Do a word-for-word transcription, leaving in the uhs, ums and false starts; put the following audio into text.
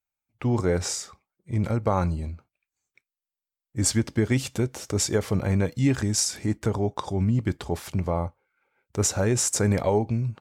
Durrës in Albanien. Es wird berichtet, dass er von einer Iris-Heterochromie betroffen war, das heißt, seine Augen